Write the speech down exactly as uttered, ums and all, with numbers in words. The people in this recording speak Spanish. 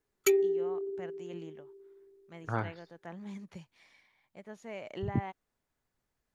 y yo perdí el hilo, me Ah, distraigo totalmente. Entonces, la